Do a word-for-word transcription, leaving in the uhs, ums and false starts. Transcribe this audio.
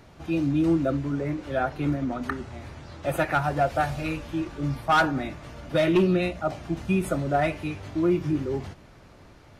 कि न्यू लंबुलेन इलाके में मौजूद हैं। ऐसा कहा जाता है कि इम्फाल में वैली में अब कुकी समुदाय के कोई भी लोग